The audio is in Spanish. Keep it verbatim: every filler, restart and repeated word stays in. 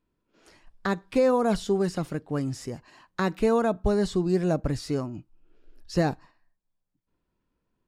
¿A qué hora sube esa frecuencia? ¿A qué hora puede subir la presión? O sea,